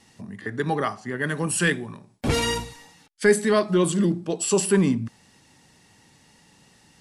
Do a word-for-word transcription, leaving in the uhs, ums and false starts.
economica e demografica che ne conseguono. Festival dello sviluppo sostenibile.